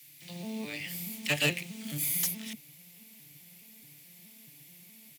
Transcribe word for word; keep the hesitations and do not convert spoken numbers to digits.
โอ้ยถ้าเกิด